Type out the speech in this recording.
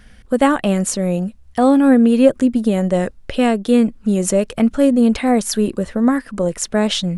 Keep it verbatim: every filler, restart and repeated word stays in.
Without answering, Eleanor immediately began the Peer Gynt music and played the entire suite with remarkable expression.